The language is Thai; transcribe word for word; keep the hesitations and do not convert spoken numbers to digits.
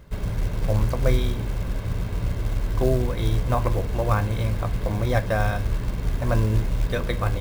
ผมต้องไปกู้ไอ้นอกระบบเมื่อวานนี้เองครับผมไม่อยากจะให้มันเยอะไปกว่านี้